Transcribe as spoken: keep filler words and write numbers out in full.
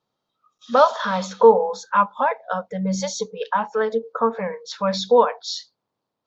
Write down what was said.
Both high schools are part of the Mississippi Athletic Conference for sports.